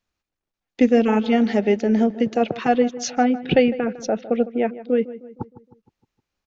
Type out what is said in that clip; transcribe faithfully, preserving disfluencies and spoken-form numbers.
Bydd yr arian hefyd yn helpu darparu tai preifat a fforddiadwy.